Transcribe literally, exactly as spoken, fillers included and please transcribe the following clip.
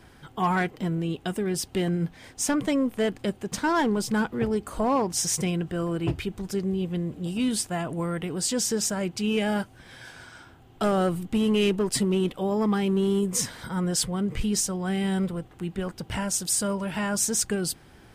art, and the other has been something that at the time was not really called sustainability. People didn't even use that word. It was just this idea of being able to meet all of my needs on this one piece of land. With, we built a passive solar house. This goes